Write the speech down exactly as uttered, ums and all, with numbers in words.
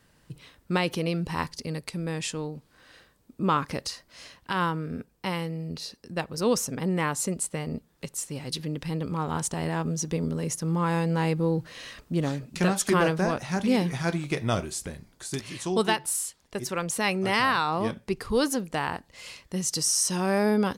make an impact in a commercial market. Um, and that was awesome. And now since then, it's the age of independent. My last eight albums have been released on my own label. You know, Can that's I ask you kind about of that? What, how do you yeah. how do you get noticed then? Because it, it's all well, good. that's that's it, what I'm saying. Okay. Now, yep. because of that, there's just so much